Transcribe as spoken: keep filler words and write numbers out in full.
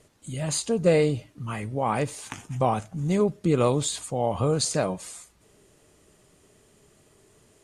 Yesterday my wife bought new pillows for herself.